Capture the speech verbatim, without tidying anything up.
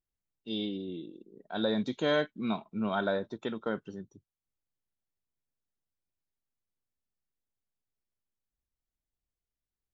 Y a la de Antioquia, no, no, a la de Antioquia nunca me presenté.